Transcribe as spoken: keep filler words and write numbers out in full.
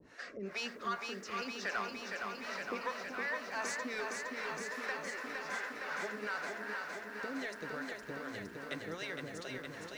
and be confrontational. It requires us to defend one another. Then there's the work of building, and earlier, and earlier, and earlier.